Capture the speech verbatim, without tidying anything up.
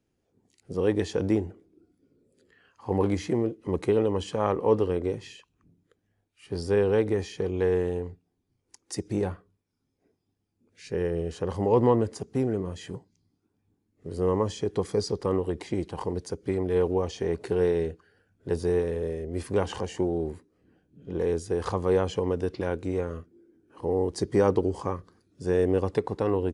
זה רגש עדין. אנחנו מרגישים, מכירים למשל עוד רגש, שזה רגש של ציפייה. ש... שאנחנו מאוד מאוד מצפים למשהו, וזה ממש תופס אותנו רגשית. אנחנו מצפים לאירוע שיקרה, לאיזה מפגש חשוב, לאיזה חוויה שעומדת להגיע. אנחנו ציפייה דרוכה. זה מרתק אותנו